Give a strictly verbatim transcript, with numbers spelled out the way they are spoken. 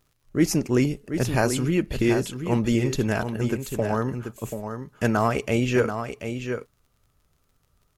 Recently, Recently, it has reappeared, it has reappeared on the internet, on the in, the internet form in the form of N I Asia.